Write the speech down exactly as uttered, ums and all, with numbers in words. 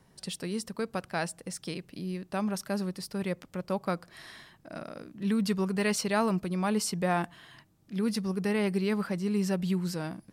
что есть такой подкаст Escape, и там рассказывает история про то, как э, люди благодаря сериалам понимали себя, люди благодаря игре выходили из абьюза,